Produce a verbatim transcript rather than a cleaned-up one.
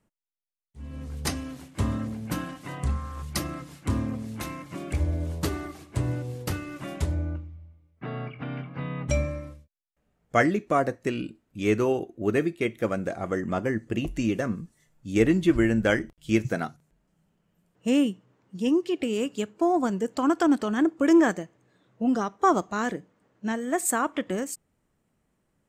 பள்ளிப்பாடத்தில் ஏதோ உதவி கேட்க வந்த அவள் மகள் பிரீத்தியிடம் எரிஞ்சு விழுந்தாள் கீர்த்தனா. ஏய், என்கிட்டயே எப்போ வந்து தொண தொண தொணன்னு பிடுங்காத. உங்க அப்பாவை பாரு, நல்லா சாப்பிட்டுட்டு